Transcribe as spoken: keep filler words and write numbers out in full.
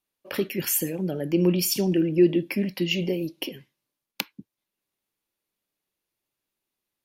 précurseur dans la démolition de lieux de culte judaïques.